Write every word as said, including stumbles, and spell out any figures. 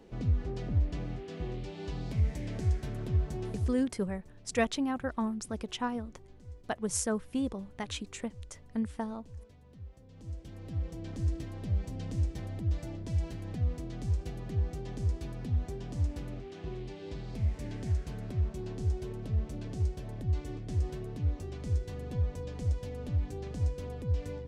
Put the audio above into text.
He flew to her, stretching out her arms like a child, but was so feeble that she tripped and fell.